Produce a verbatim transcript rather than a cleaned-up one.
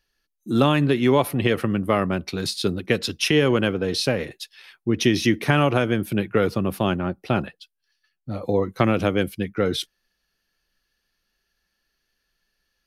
line that you often hear from environmentalists and that gets a cheer whenever they say it, which is you cannot have infinite growth on a finite planet, uh, or it cannot have infinite growth.